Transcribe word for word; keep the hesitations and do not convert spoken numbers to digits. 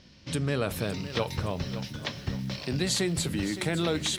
demille f m dot com. In this interview, Ken Loach